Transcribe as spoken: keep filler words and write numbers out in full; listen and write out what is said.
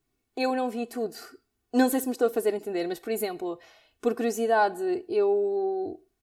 eu não vi tudo. Não sei se me estou a fazer entender, mas, por exemplo, por curiosidade, eu